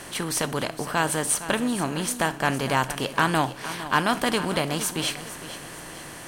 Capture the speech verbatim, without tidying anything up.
Čů se bude ucházet z prvního místa kandidátky ANO. ANO tedy bude nejspíš